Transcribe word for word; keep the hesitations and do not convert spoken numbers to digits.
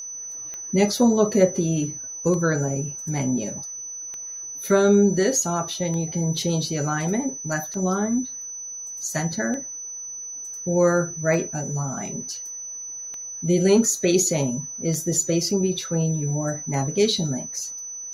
Next, we'll look at the overlay menu. From this option, you can change the alignment, left aligned, center, or right aligned. The link spacing is the spacing between your navigation links.